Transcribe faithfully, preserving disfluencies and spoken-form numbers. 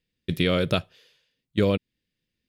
Joo,